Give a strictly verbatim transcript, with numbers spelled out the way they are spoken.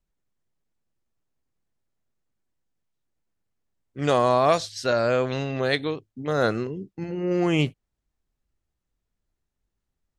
Nossa, um ego, mano, muito.